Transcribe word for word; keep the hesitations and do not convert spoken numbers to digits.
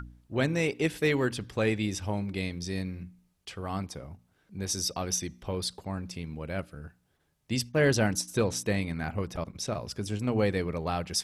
when they, if they were to play these home games in Toronto, and this is obviously post-quarantine, whatever, these players aren't still staying in that hotel themselves because there's no way they would allow just